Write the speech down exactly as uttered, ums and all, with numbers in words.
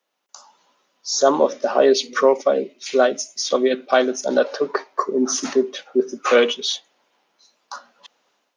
Some of the highest-profile flights Soviet pilots undertook coincided with the purges.